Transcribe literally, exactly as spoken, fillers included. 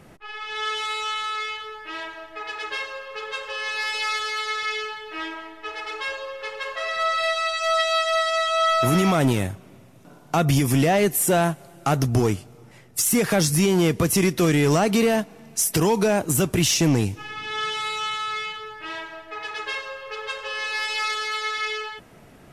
Внимание! Объявляется отбой. Все хождения по территории лагеря строго запрещены.